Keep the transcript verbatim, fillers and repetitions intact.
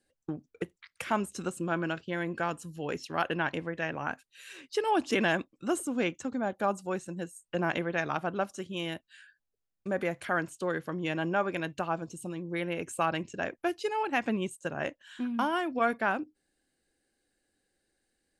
it comes to this moment of hearing God's voice, right, in our everyday life. Do you know what, Jenna? This week, talking about God's voice in his in our everyday life, I'd love to hear maybe a current story from you. And I know we're going to dive into something really exciting today. But you know what happened yesterday? Mm. I woke up